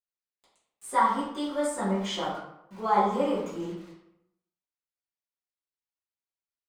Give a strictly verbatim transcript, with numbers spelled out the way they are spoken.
साहित्यिक व समीक्षक, ग्वाल्हेर येथील